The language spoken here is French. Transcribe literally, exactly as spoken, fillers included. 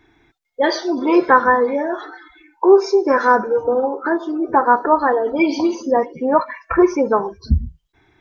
L'Assemblée est par ailleurs considérablement rajeunie par rapport à la législature précédente.